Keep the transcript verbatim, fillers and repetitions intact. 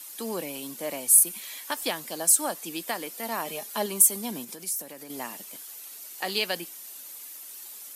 letture e interessi, affianca la sua attività letteraria all'insegnamento di storia dell'arte. Allieva di